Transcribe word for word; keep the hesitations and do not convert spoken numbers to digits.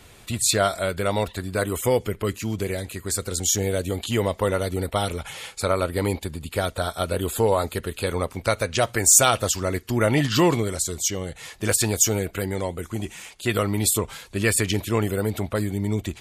notizia eh, della morte di Dario Fo, per poi chiudere anche questa trasmissione di Radio Anch'io, ma poi la radio ne parla, sarà largamente dedicata a Dario Fo, anche perché era una puntata già pensata sulla lettura nel giorno dell'assegnazione del premio Nobel, quindi chiedo al Ministro degli Esteri Gentiloni veramente un paio di minuti